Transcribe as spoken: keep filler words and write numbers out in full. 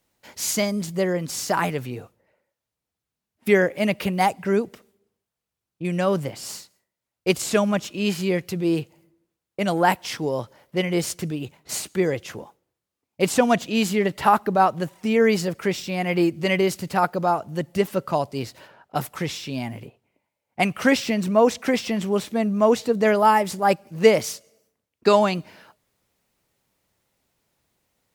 sins that are inside of you. If you're in a connect group, you know this. It's so much easier to be intellectual than it is to be spiritual. It's so much easier to talk about the theories of Christianity than it is to talk about the difficulties of Christianity. And Christians, most Christians will spend most of their lives like this, going